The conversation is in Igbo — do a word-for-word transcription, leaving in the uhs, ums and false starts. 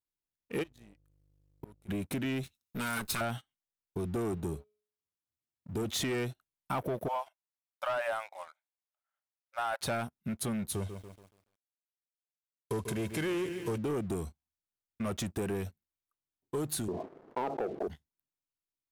Eji okirikiri na-acha odo odo dochie akwụkwọ triangle na-acha ntụ ntụ. Okirikiri odo odo nọchitere otu akụkụ